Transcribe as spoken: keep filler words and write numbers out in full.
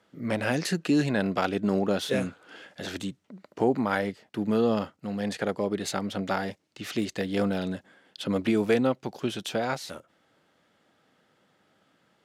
Man har altid givet hinanden bare lidt noter, sådan, ja. Altså fordi på open mic, du møder nogle mennesker, der går op i det samme som dig, de fleste er jævnaldrende, så man bliver jo venner på kryds og tværs. Ja.